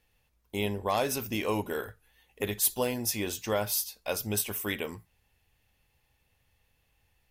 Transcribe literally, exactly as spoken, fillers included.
In "Rise of the Ogre", it explains he is dressed as Mister Freedom.